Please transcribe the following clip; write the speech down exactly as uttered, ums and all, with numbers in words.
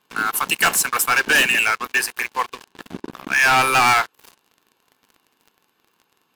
una faticata, sembra stare bene, la Rodese che ricordo è alla